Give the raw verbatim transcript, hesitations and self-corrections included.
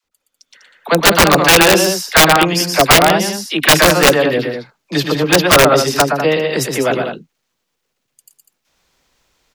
Cuenta con hoteles, campings, cabañas y casas de alquiler, disponibles para el visitante estival.